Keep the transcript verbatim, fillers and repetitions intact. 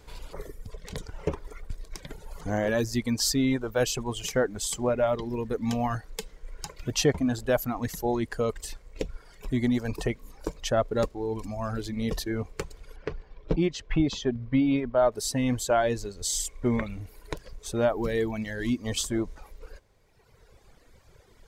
Alright, as you can see, the vegetables are starting to sweat out a little bit more. The chicken is definitely fully cooked. You can even take chop it up a little bit more as you need to. Each piece should be about the same size as a spoon, so that way when you're eating your soup,